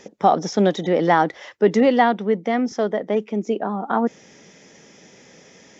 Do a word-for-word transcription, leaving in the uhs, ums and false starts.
part of the sunnah to do it loud, but do it loud with them so that they can see, oh, our